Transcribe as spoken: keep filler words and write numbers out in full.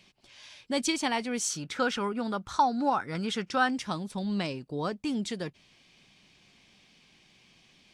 那接下来就是洗车时候用的泡沫，人家是专程从美国定制的。